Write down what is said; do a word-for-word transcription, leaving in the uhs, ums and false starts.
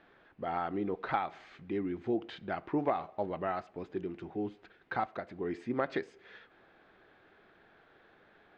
But um, you know, C A F, they revoked the approval of Barra Sports Stadium to host C A F Category C matches.